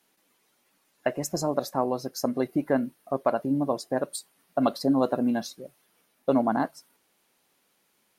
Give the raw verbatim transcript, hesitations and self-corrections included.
Aquestes altres taules exemplifiquen el paradigma dels verbs amb accent a la terminació, anomenats